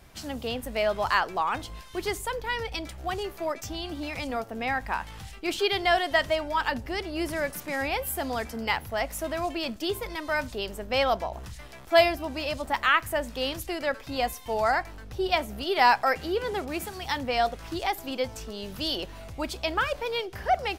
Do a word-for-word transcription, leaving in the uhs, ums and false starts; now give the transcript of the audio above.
of games available at launch, which is sometime in twenty fourteen here in North America. Yoshida noted that they want a good user experience similar to Netflix, so there will be a decent number of games available. Players will be able to access games through their P S four, P S Vita, or even the recently unveiled P S Vita T V, which in my opinion could make